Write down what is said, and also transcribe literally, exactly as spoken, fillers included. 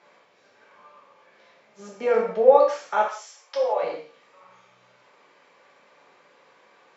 sberbox отстой